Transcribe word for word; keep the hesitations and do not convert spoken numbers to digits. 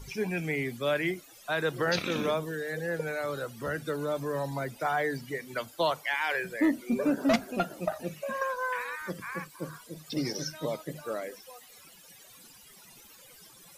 Listen to me, buddy. I'd have burnt the rubber in it, and then I would have burnt the rubber on my tires getting the fuck out of there, dude. Jesus fucking Christ.